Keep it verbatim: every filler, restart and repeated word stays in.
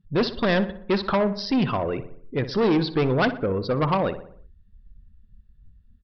This plant is called sea holly, its leaves being like those of the holly.